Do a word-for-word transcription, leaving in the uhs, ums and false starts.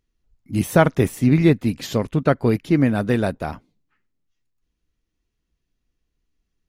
Gizarte zibiletik sortutako ekimena dela eta.